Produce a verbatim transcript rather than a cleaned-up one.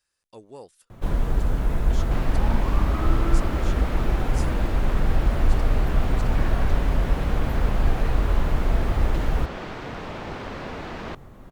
A wolf.